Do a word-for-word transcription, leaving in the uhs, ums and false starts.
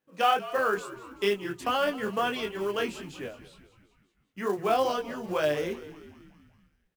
God first in your time, your money, and your relationships, you're well on your way